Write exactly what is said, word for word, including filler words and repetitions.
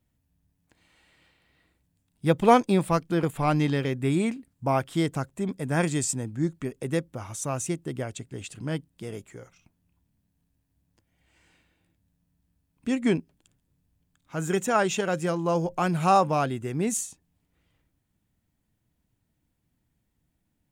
Yapılan infakları fanilere değil, bakiye takdim edercesine büyük bir edep ve hassasiyetle gerçekleştirmek gerekiyor. Bir gün Hazreti Ayşe radıyallahu anha validemiz